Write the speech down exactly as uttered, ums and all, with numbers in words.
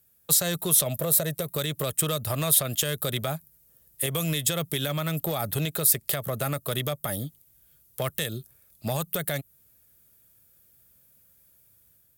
ବ୍ୟବସାୟକୁ ସମ୍ପ୍ରସାରିତ କରି ପ୍ରଚୁର ଧନ ସଞ୍ଚୟ କରିବା ଏବଂ ନିଜର ପିଲାମାନଙ୍କୁ ଆଧୁନିକ ଶିକ୍ଷା ପ୍ରଦାନ କରିବା ପାଇଁ ପଟେଲ ମହତ୍ୱାକାଂକ୍ଷୀ